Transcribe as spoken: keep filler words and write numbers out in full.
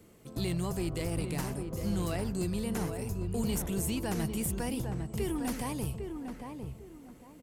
Le nuove idee regalo Noel duemilanove, un'esclusiva Matisse Paris per un Natale